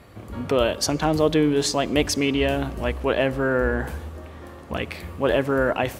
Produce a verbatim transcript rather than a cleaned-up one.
But sometimes I'll do just like mixed media, like whatever, like whatever I